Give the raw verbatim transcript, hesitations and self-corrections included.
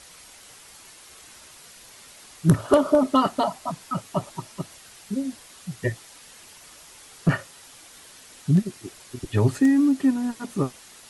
え、女性向けのやつ